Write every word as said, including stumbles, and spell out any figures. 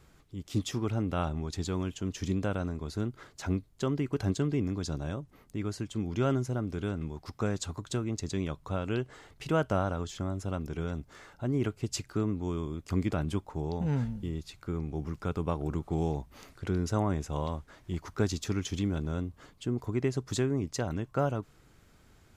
이 긴축을 한다, 뭐 재정을 좀 줄인다라는 것은 장점도 있고 단점도 있는 거잖아요. 근데 이것을 좀 우려하는 사람들은 뭐 국가의 적극적인 재정 역할을 필요하다라고 주장하는 사람들은 아니 이렇게 지금 뭐 경기도 안 좋고 음. 이 지금 뭐 물가도 막 오르고 그런 상황에서 이 국가 지출을 줄이면은 좀 거기에 대해서 부작용이 있지 않을까라고.